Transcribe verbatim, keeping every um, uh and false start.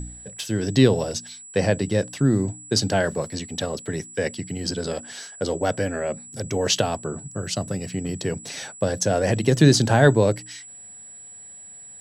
through. The deal was they had to get through this entire book. As you can tell, it's pretty thick. You can use it as a as a weapon or a, a doorstop or or something if you need to. But uh, they had to get through this entire book